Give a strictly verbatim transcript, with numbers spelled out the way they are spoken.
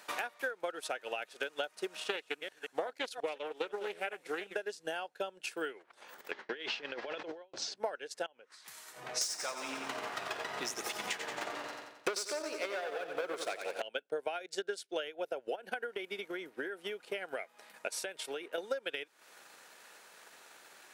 After a motorcycle accident left him shaken, Marcus Weller literally had a dream that has now come true. The creation of one of the world's smartest helmets. Scully is the future. The Scully A R one motorcycle helmet provides a display with a one hundred eighty degree rear view camera, essentially eliminating